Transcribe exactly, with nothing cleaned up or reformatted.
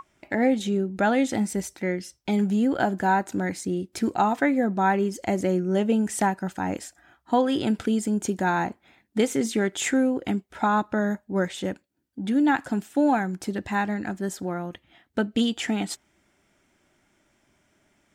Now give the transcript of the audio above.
I urge you, brothers and sisters, in view of God's mercy, to offer your bodies as a living sacrifice, holy and pleasing to God. This is your true and proper worship. Do not conform to the pattern of this world, but be transformed.